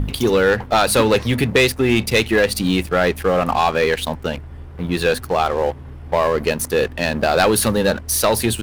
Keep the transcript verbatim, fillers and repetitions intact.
particular, uh, so like you could basically take your S T E T H, right, throw it on Aave or something, and use it as collateral, borrow against it, and uh, that was something that Celsius was